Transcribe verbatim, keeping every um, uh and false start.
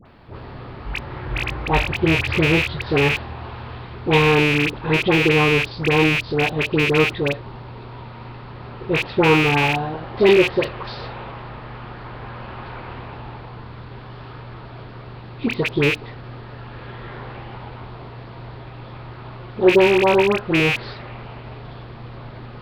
Lots of things to convention center. And I'm trying to get all this done so that I can go to it. It's from uh, ten to six. She's so cute. We're doing a lot of work on this.